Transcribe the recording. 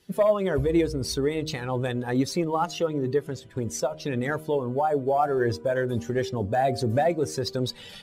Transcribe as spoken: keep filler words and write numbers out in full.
Following our videos on the Serena channel, then uh, you've seen lots showing you the difference between suction and airflow and why water is better than traditional bags or bagless systems.